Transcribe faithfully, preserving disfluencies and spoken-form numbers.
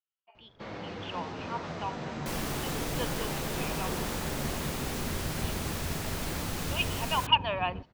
地接受他们到这这这这这所以你还没有看的人。